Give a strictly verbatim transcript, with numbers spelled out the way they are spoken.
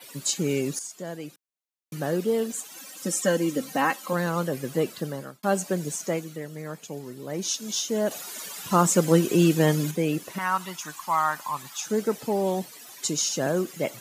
to study motives, to study the background of the victim and her husband, the state of their marital relationship, possibly even the poundage required on the trigger pull to show that